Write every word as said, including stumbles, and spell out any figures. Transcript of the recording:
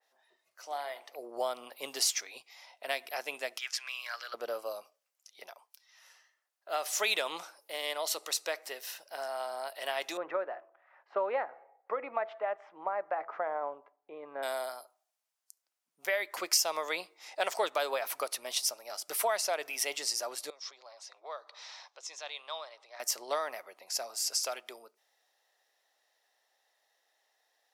client or one industry, and I, I think that gives me a little bit of a, you know, uh, freedom and also perspective, uh, and I do enjoy that. So yeah, pretty much that's my background in a very quick summary. And of course, by the way, I forgot to mention something else. Before I started these agencies, I was doing freelancing work, but since I didn't know anything, I had to learn everything. So I, was, I started doing with